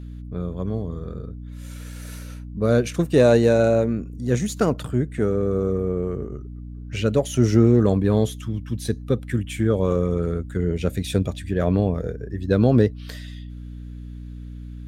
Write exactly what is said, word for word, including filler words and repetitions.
Heu, vraiment, heu, bah, je trouve qu'il y a il y a, mmh, il y a juste un truc, heu, j'adore ce jeu, l'ambiance, tout toute cette pop culture, heu, que j'affectionne particulièrement, heu, évidemment, mais